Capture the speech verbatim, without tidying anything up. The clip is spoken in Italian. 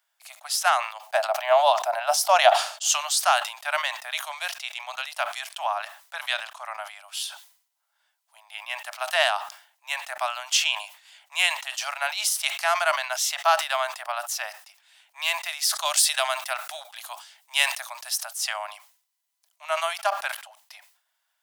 che quest'anno, per la prima volta nella storia, sono stati interamente riconvertiti in modalità virtuale per via del coronavirus. Quindi niente platea, niente palloncini, niente giornalisti e cameraman assiepati davanti ai palazzetti, niente discorsi davanti al pubblico, niente contestazioni. Una novità per tutti.